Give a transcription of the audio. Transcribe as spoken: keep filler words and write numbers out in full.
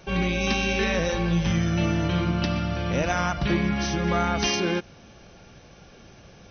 Me and you, and I think to myself.